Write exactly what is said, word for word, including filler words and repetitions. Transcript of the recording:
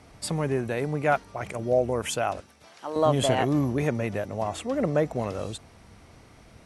somewhere the other day and we got like a Waldorf salad. I love and you that. You said, ooh, we haven't made that in a while. So we're going to make one of those.